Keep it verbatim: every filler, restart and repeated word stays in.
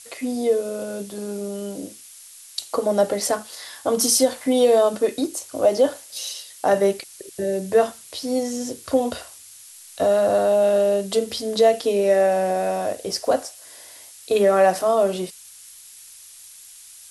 circuit euh, de... Comment on appelle ça? Un petit circuit euh, un peu hit, on va dire, avec euh, burpees, pompe, euh, jumping jack et, euh, et squat. Et euh, à la fin, euh, j'ai